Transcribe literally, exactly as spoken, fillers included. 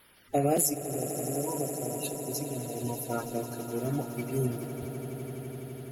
abazi kubara nabo bakabasha kuzigamira ayo mafaranga bakaguramo ibindi